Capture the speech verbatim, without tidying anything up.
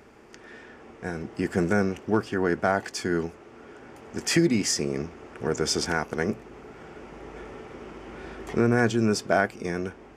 And you can then work your way back to the two D scene where this is happening. And imagine this back in